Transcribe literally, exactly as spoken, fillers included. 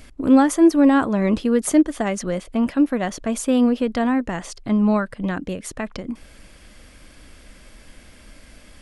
When lessons were not learned, he would sympathize with and comfort us by saying we had done our best and more could not be expected.